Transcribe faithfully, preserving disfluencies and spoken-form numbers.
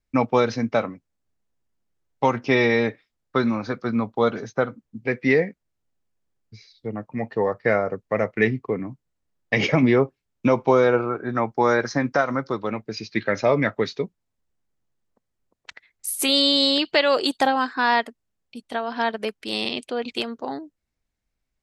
no poder sentarme, porque, pues no sé, pues no poder estar de pie, pues, suena como que voy a quedar parapléjico, ¿no? En cambio, no poder, no poder sentarme, pues bueno, pues si estoy cansado me acuesto. Sí, pero ¿y trabajar? ¿Y trabajar de pie todo el tiempo?